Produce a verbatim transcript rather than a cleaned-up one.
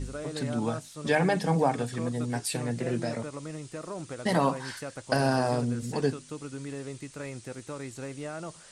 Israele tutte e e due. Hamas sono Generalmente non congiuntamente guardo film di d'accordo che animazione, a siano dire il temi o vero. perlomeno interrompere la Però, guerra iniziata con l'invasione del ehm, ho sette detto, ottobre duemilaventitré in territorio israeliano